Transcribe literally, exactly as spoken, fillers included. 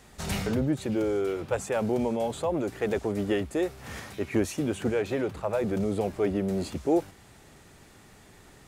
Le but, c'est de passer un beau moment ensemble, de créer de la convivialité et puis aussi de soulager le travail de nos employés municipaux.